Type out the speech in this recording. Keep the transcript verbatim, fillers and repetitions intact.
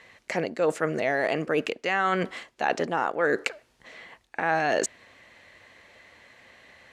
kind of go from there and break it down. That did not work. Uh,